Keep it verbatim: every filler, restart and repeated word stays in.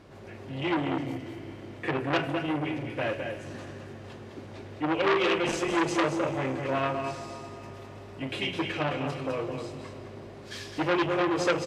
You could have left you in bed. You will only ever see yourself behind glass. You keep the curtains closed. You've only called yourself